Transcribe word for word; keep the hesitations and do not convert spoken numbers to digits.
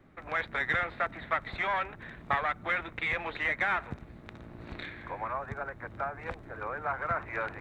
Nuestra gran satisfacción al acuerdo que hemos llegado. Como no, dígale que está bien, que le doy las gracias.